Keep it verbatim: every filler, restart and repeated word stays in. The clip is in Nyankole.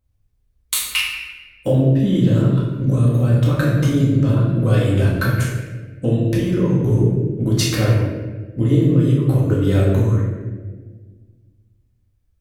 Omupiira gwakwatwa akatimba gwayenda kukatwa. Omupiira ogwo gukikaru guri enyuma y'ebikondo bya gooro.